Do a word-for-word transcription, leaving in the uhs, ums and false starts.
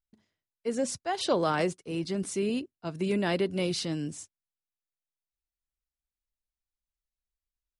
is a specialized agency of the United Nations.